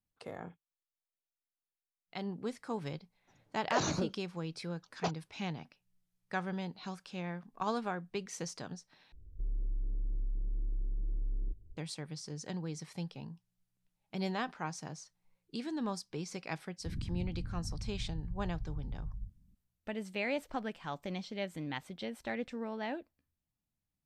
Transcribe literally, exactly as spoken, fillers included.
care. And with COVID, that apathy gave way to a kind of panic. Government, healthcare, all of our big systems, their services and ways of thinking. And in that process, even the most basic efforts of community consultation went out the window. But as various public health initiatives and messages started to roll out,